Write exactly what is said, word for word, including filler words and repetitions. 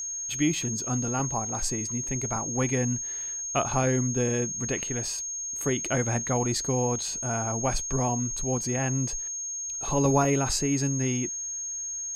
Contributions under Lampard last season. You think about Wigan at home, the ridiculous freak overhead goal he scored, uh, West Brom towards the end, Hull away last season, the